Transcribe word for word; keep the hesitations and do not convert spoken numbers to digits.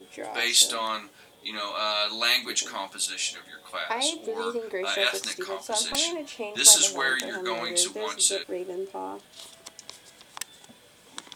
based awesome. on, you know, uh, language composition of your class, I or uh, ethnic composition. So this is where you're going to want to... Ravenpaw.